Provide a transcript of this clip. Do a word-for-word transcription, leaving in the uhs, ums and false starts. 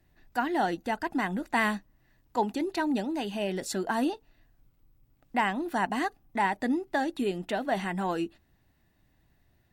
có lợi cho cách mạng nước ta. Cũng chính trong những ngày hè lịch sử ấy, Đảng và Bác đã tính tới chuyện trở về Hà Nội.